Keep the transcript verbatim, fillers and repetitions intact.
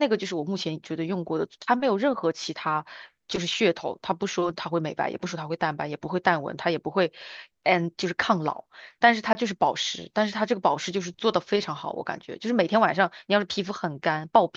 那个就是我目前觉得用过的，它没有任何其他就是噱头，它不说它会美白，也不说它会淡白，也不会淡纹，它也不会，嗯，就是抗老，但是它就是保湿，但是它这个保湿就是做的非常好，我感觉就是每天晚上你要是皮肤很干爆